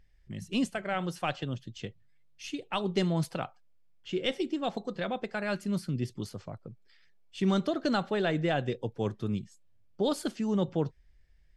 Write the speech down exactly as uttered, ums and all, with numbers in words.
Instagram îți face nu știu ce. Și au demonstrat. Și efectiv au făcut treaba pe care alții nu sunt dispuși să facă. Și mă întorc înapoi la ideea de oportunist. Poți să fii un oportunist